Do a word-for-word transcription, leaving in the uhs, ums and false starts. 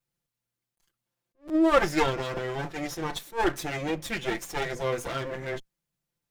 What is going on, everyone? Thank you so much for tuning in to Jake's Take. As always, I'm your host,